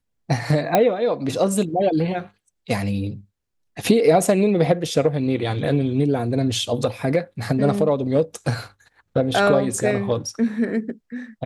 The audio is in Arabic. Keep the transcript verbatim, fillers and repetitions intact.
ايوه ايوه، مش قصدي الميه اللي هي يعني، في يعني مثلا النيل ما بيحبش اروح النيل يعني، لان النيل اللي عندنا مش افضل حاجه، احنا عندنا فرع امم. دمياط فمش اه، كويس يعني اوكي. خالص.